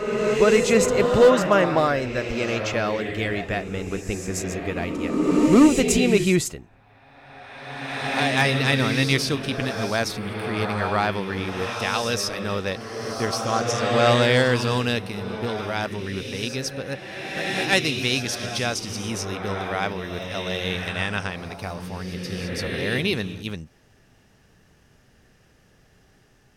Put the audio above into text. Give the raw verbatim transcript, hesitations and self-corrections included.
But it just, it blows my mind that the N H L and Gary Bettman would think this is a good idea. Move the team to Houston. I, I, I know, and then you're still keeping it in the West and you're creating a rivalry with Dallas. I know that there's thoughts that, well, Arizona can build a rivalry with Vegas, but I think Vegas could just as easily build a rivalry with L A and Anaheim and the California teams over there, and even even